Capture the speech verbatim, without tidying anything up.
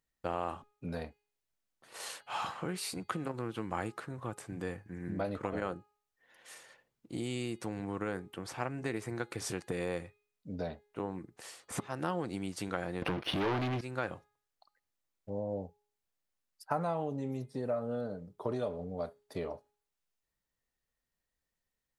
자, 네, 아, 훨씬 큰 정도면 좀 많이 큰 것 같은데, 음, 많이 커요. 그러면 이 동물은 좀 사람들이 생각했을 때 네, 좀 사나운 이미지인가요? 아니면 좀 귀여운 이미지인가요? 어, 사나운 이미지랑은 거리가 먼 것 같아요.